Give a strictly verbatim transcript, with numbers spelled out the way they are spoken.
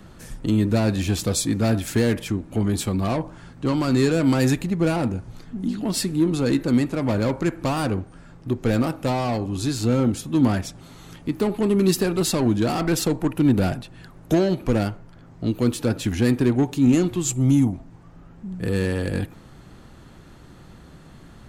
em idade, gestação, idade fértil convencional de uma maneira mais equilibrada. E conseguimos aí também trabalhar o preparo do pré-natal, dos exames, tudo mais. Então, quando o Ministério da Saúde abre essa oportunidade, compra um quantitativo, já entregou quinhentos mil é,